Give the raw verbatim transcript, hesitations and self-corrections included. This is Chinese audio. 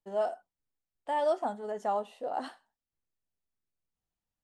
觉得大家都想住在郊区了。